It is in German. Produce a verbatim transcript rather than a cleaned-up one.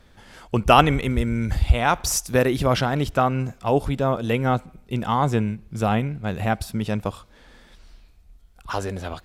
Und dann im, im, im Herbst werde ich wahrscheinlich dann auch wieder länger in Asien sein, weil Herbst für mich einfach, Asien ist einfach